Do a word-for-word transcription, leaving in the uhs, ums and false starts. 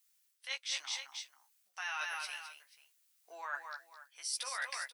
fictional biography or historic